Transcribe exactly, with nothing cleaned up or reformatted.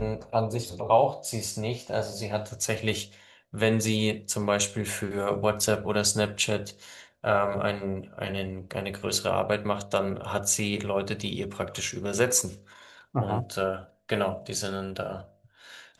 An sich braucht sie es nicht. Also sie hat tatsächlich, wenn sie zum Beispiel für WhatsApp oder Snapchat ähm, einen, einen, eine größere Arbeit macht, dann hat sie Leute, die ihr praktisch übersetzen. Aha. Und äh, genau, die sind dann da.